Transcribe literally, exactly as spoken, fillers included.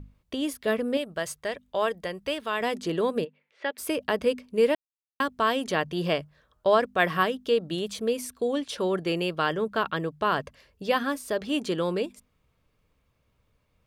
छत्तीसगढ़ में बस्तर और दंतेवाड़ा जिलों में सबसे अधिक निरक्षरता पाई जाती है और पढ़ाई के बीच में स्कूल छोड़ देने वालों का अनुपात यहाँ सभी जिलों में